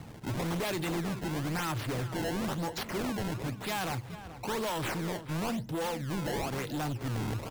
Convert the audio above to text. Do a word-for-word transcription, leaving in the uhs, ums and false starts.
I familiari delle vittime di mafia e terrorismo scrivono che Chiara Colosimo non può guidare l'antimafia.